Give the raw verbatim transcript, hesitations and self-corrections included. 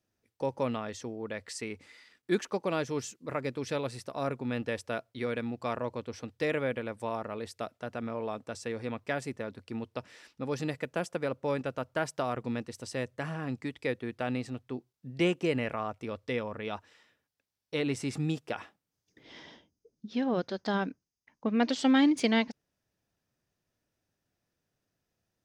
kokonaisuudeksi. Yksi kokonaisuus rakentuu sellaisista argumenteista, joiden mukaan rokotus on terveydelle vaarallista. Tätä me ollaan tässä jo hieman käsiteltykin, mutta mä voisin ehkä tästä vielä pointata tästä argumentista se, että tähän kytkeytyy tämä niin sanottu degeneraatioteoria. Eli siis mikä? Joo, tota, kun mä tuossa mainitsin aika